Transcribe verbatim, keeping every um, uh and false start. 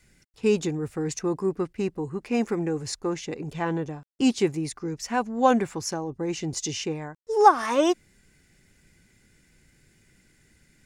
Cajun refers to a group of people who came from Nova Scotia in Canada. Each of these groups have wonderful celebrations to share. Like